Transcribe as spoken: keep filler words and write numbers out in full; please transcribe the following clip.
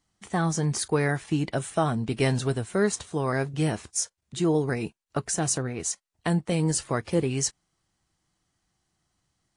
Thousand square feet of fun begins with a first floor of gifts, jewelry, accessories, and things for kiddies.